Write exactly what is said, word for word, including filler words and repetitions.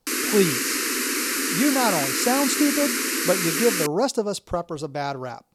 Please. You not only sound stupid, but you give the rest of us preppers a bad rap.